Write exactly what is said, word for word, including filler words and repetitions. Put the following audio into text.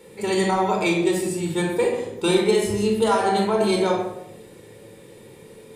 चले जाना होगा H D S C C effect पे। तो एच डी एस सी सी पे आ जाने के बाद ये जो